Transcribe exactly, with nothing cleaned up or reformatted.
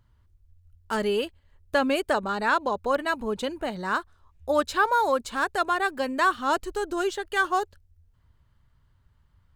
અરે, તમે તમારા બપોરના ભોજન પહેલાં ઓછામાં ઓછા તમારા ગંદા હાથ તો ધોઈ શક્યા હોત.